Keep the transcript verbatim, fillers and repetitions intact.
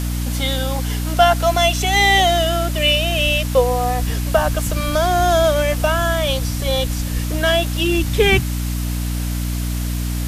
two, buckle my shoe, three, four, buckle some more, five, six, Nike kick.